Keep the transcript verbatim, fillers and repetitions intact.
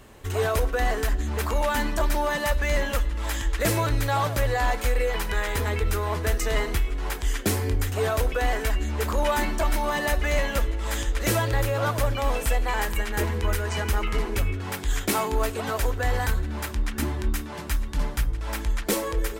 Yeah, bella, the quantum will a bill. The moon now be like it, nine, I know Benson. Yeah, bella, the quantum will a bill. The one I gave up on nose and eyes and I follow Jamaku. How are you know, Bella?